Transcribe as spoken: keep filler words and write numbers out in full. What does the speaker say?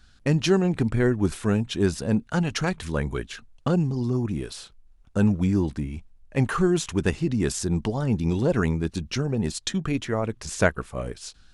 And German compared with French is an unattractive language, unmelodious, unwieldy, and cursed with a hideous and blinding lettering that the German is too patriotic to sacrifice.